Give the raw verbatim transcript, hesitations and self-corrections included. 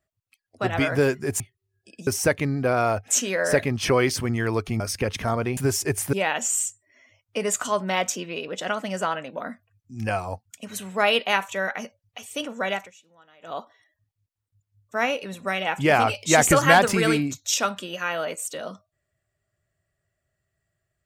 whatever. The, the, it's the second uh, tier, second choice when you're looking at sketch comedy. This, it's the yes, it is called Mad T V, which I don't think is on anymore. No, it was right after. I I think right after she won Idol. Right, it was right after. Yeah, I think it, yeah. She still had Mad the T V... really chunky highlights still.